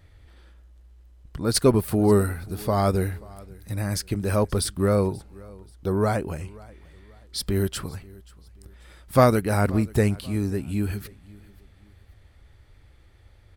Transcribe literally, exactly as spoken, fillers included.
But let's go before the Father and ask Him to help us grow the right way, spiritually. Father God, we thank You that You have